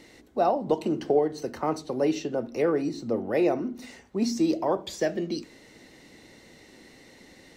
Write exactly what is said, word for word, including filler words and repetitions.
Well, looking towards the constellation of Aries, the Ram, we see A R P seventy.